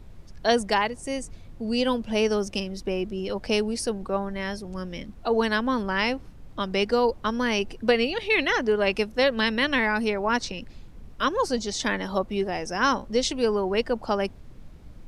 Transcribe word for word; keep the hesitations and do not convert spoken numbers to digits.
Us goddesses, we don't play those games, baby. Okay, we some grown ass women. When I'm on live on Bigo, I'm like, but you're here now, dude. Like, if they're, my men are out here watching, I'm also just trying to help you guys out. This should be a little wake up call. Like,